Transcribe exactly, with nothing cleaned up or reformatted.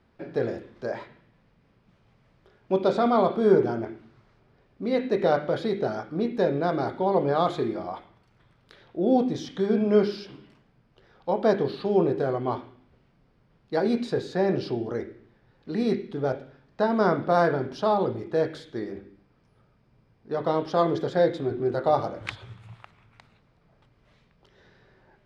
ajattelette. Mutta samalla pyydän, miettikääpä sitä, miten nämä kolme asiaa, uutiskynnys, opetussuunnitelma ja itsesensuuri, liittyvät tämän päivän psalmitekstiin, joka on psalmista seitsemänkymmentäkahdeksan.